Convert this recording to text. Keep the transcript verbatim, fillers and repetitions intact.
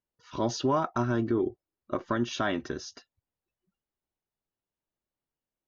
François Arago, a French scientist.